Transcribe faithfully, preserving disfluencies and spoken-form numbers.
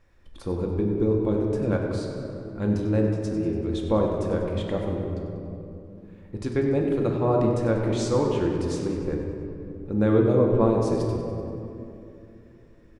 Capital had been built by the Turks and lent to the English by the Turkish government. It had been meant for the hardy Turkish soldiery to sleep in, and there were no appliances to